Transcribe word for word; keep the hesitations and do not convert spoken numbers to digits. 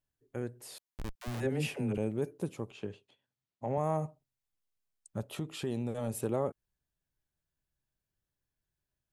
Evet, demişimdir elbette çok şey. Ama ya Türk şeyinde mesela